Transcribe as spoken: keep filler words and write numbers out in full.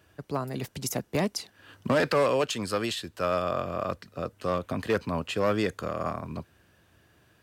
плана или в пятьдесят пять? Ну, это очень зависит от, от конкретного человека.